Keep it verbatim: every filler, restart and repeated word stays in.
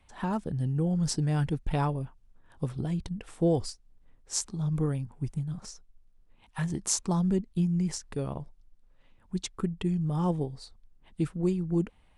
have an enormous amount of power, of latent force slumbering within us, as it slumbered in this girl, which could do marvels if we would